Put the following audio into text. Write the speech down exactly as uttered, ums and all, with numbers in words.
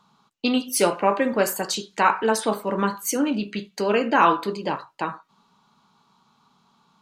Iniziò proprio in questa città la sua formazione di pittore da autodidatta.